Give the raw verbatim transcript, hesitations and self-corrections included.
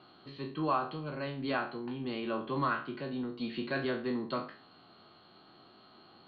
effettuato verrà inviata un'email automatica di notifica di avvenuto